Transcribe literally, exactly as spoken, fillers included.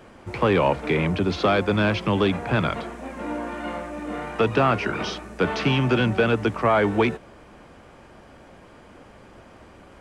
Playoff game to decide the National League pennant. The Dodgers, the team that invented the cry, wait.